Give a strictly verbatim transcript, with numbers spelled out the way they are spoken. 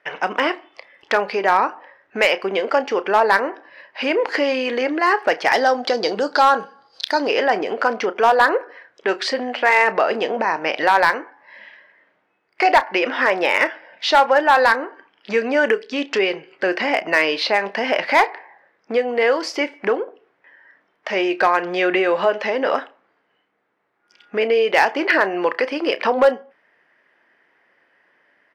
ấm áp. Trong khi đó, mẹ của những con chuột lo lắng, hiếm khi liếm láp và chải lông cho những đứa con. Có nghĩa là những con chuột lo lắng được sinh ra bởi những bà mẹ lo lắng. Cái đặc điểm hòa nhã so với lo lắng dường như được di truyền từ thế hệ này sang thế hệ khác, nhưng nếu Steve đúng, thì còn nhiều điều hơn thế nữa. Minnie đã tiến hành một cái thí nghiệm thông minh.